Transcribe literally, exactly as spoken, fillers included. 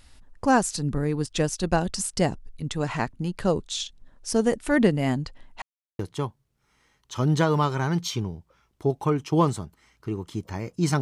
Glastonbury was just about to step into a hackney coach, so that Ferdinand 였죠. 전자음악을 하는 진우, 보컬 조원선, 그리고 기타의 이상